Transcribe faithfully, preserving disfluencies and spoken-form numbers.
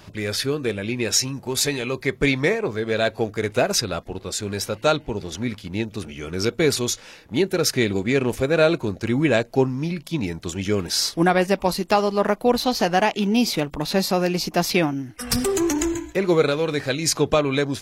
ampliación de la línea cinco, señaló que primero deberá concretarse la aportación estatal por dos mil quinientos millones de pesos, mientras que el gobierno federal contribuirá con mil quinientos millones. Una vez depositados los recursos, se dará inicio al proceso de licitación. El gobernador de Jalisco, Pablo Lemus